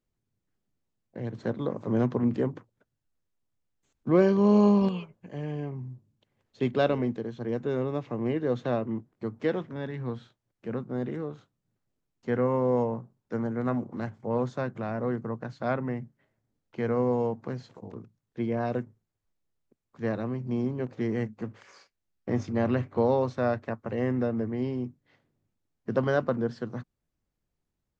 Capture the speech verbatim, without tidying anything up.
ejercerlo, al menos por un tiempo. Luego, em, sí, claro, me interesaría tener una familia, o sea, m- yo quiero tener hijos, quiero tener hijos, quiero tener una, una esposa, claro, yo quiero casarme, quiero, pues, o- criar, criar a mis niños, que, que, pf, enseñarles cosas, que aprendan de mí, yo también aprender ciertas cosas.